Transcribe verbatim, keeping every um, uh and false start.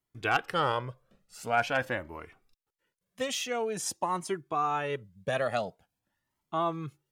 dot com slash iFanboy. This show is sponsored by BetterHelp. Um,